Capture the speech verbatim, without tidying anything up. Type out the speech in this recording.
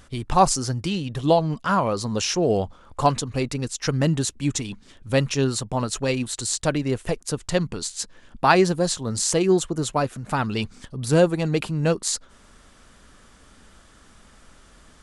He passes, indeed, long hours on the shore, contemplating its tremendous beauty, ventures upon its waves to study the effects of tempests, buys a vessel and sails with his wife and family, observing and making notes